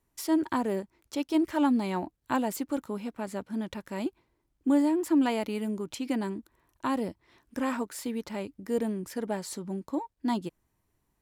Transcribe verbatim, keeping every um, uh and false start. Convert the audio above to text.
सन आरो check in खालामनायाव आलासिफोरखौ हेफाजाब होनो थाखाय मोजां सामलायारि रोंगौथि गोनां आरो ग्राहक सिबिथाइ गोरों सोरबा सुबुंखौ नागिर।